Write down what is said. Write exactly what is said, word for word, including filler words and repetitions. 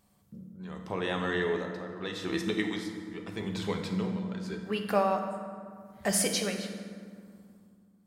you know, polyamory or that type of relationship. It's, it was, I think we just wanted to normalise it. We got a situation